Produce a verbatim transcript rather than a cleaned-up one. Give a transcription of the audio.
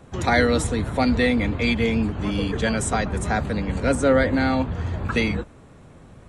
tirelessly funding and aiding the genocide that's happening in Gaza right now. They